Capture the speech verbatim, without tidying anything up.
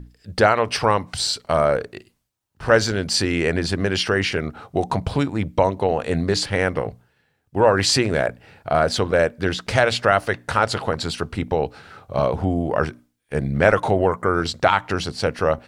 Donald Trump's uh, presidency and his administration will completely bungle and mishandle. We're already seeing that, uh, so that there's catastrophic consequences for people uh, who are and medical workers, doctors, et cetera,